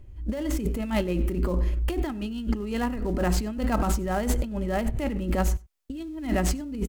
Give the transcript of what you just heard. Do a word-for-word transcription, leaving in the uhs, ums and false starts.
del sistema eléctrico, que también incluye la recuperación de capacidades en unidades térmicas y en generación